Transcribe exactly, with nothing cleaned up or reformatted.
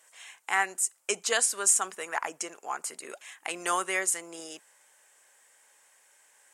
And it just was something that I didn't want to do. I know there's a need.